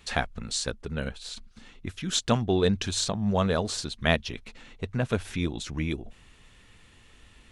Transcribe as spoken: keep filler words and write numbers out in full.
happens," said the nurse. "If you stumble into someone else's magic, it never feels real."